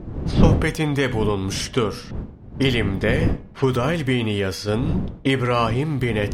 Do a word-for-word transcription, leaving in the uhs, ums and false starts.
sohbetinde bulunmuştur. İlimde Fudayl bin Yaz'ın İbrahim bin